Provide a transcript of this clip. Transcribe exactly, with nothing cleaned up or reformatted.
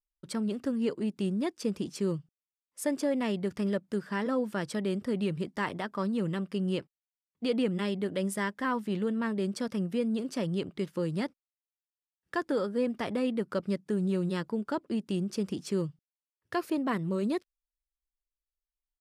trong những thương hiệu uy tín nhất trên thị trường. Sân chơi này được thành lập từ khá lâu và cho đến thời điểm hiện tại đã có nhiều năm kinh nghiệm. Địa điểm này được đánh giá cao vì luôn mang đến cho thành viên những trải nghiệm tuyệt vời nhất. Các tựa game tại đây được cập nhật từ nhiều nhà cung cấp uy tín trên thị trường. Các phiên bản mới nhất